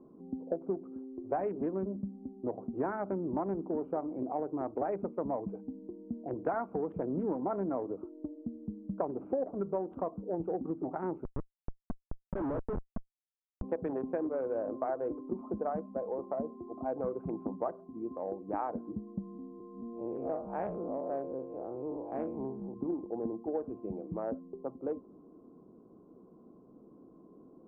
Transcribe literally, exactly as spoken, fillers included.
Oproep, wij willen nog jaren mannenkoorzang in Alkmaar blijven promoten. En daarvoor zijn nieuwe mannen nodig. Kan de volgende boodschap onze oproep nog aanvullen? Ik heb in december een paar weken proef gedraaid bij Orpheus op uitnodiging van Bart, die het al jaren doet. En ik zou eigenlijk eigenlijk doen om in een koor te zingen, maar dat bleek